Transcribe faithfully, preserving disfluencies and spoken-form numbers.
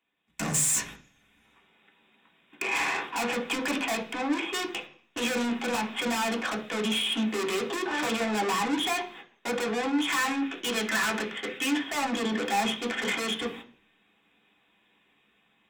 Also die Jugend zweitausend ist eine internationale katholische Bewegung von jungen Menschen, die den Wunsch haben, ihren Glauben zu vertiefen und ihre Begeisterung für Christus